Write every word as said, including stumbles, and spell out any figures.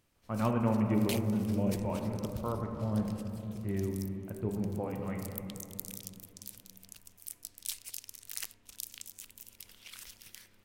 I know they normally do London in July, but I think it's the perfect time to do a Dublin fight night.